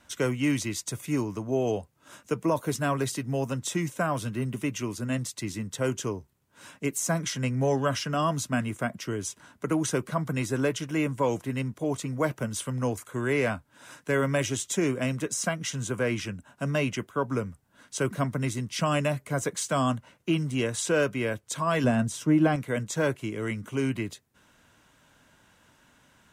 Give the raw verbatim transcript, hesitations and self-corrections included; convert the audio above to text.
Moscow uses to fuel the war. The bloc has now listed more than two thousand individuals and entities in total. It's sanctioning more Russian arms manufacturers, but also companies allegedly involved in importing weapons from North Korea. There are measures too aimed at sanctions evasion, a major problem. So companies in China, Kazakhstan, India, Serbia, Thailand, Sri Lanka and Turkey are included.